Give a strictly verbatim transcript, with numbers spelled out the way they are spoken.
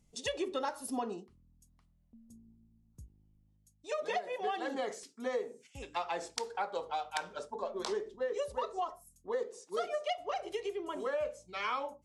Did you give Donatus money? You let gave me, him money. Let me explain. I, I spoke out of. I, I spoke out. Wait, wait, wait. You spoke wait, what? Wait, wait. So you gave. Why did you give him money? Wait now.